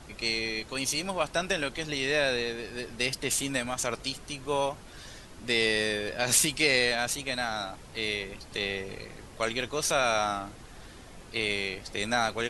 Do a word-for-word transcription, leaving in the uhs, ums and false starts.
que coincidimos bastante en lo que es la idea de, de, de este cine más artístico. De, así que, así que nada, eh, este, cualquier cosa, eh, este, nada, cualquier